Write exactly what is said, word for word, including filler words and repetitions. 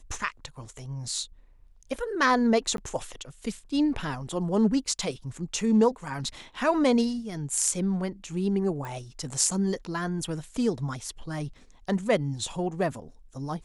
practical things. If a man makes a profit of fifteen pounds on one week's taking from two milk rounds, how many? And Sim went dreaming away to the sunlit lands where the field mice play, and wrens hold revel, the life